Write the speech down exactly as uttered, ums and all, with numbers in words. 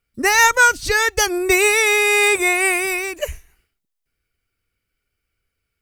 Never should I need